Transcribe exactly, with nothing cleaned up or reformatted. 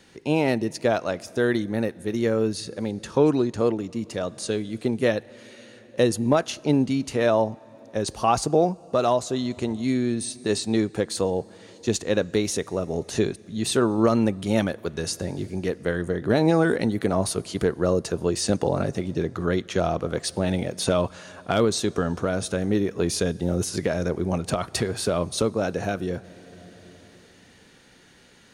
And it's got like thirty minute videos. I mean, totally, totally detailed. So you can get as much in detail as possible, but also you can use this new Pixel just at a basic level too. You sort of run the gamut with this thing. You can get very, very granular, and you can also keep it relatively simple, and I think he did a great job of explaining it. So I was super impressed. I immediately said, you know, this is a guy that we want to talk to, so I'm so glad to have you.